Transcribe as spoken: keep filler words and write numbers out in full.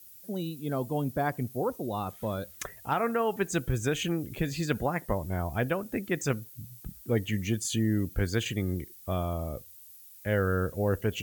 you know, going back and forth a lot, but I don't know if it's a position because he's a black belt now. I don't think it's a like jiu-jitsu positioning uh, error, or if it's